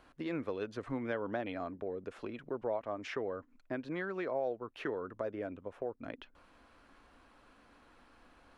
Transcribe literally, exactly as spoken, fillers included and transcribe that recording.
The invalids, of whom there were many on board the fleet, were brought on shore, and nearly all were cured by the end of a fortnight.